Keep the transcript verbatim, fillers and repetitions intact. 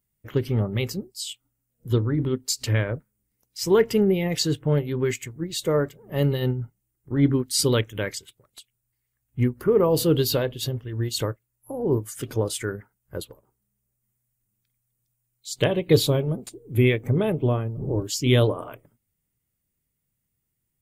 Clicking on Maintenance, the Reboot tab, selecting the access point you wish to restart, and then reboot selected access points. You could also decide to simply restart all of the cluster as well. Static assignment via command line or C L I.